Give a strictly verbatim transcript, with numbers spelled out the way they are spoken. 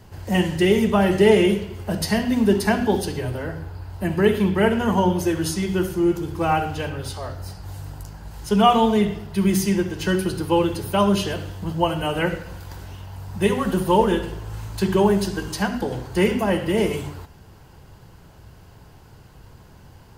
And day by day, attending the temple together and breaking bread in their homes, they received their food with glad and generous hearts. So not only do we see that the church was devoted to fellowship with one another, they were devoted to going to the temple day by day